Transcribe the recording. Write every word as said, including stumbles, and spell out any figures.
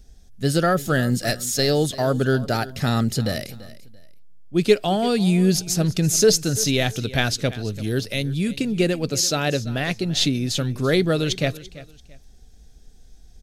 Visit our friends at sales arbiter dot com today. We could all use some consistency after the past couple of years, and you can get it with a side of mac and cheese from Gray Brothers Cafe.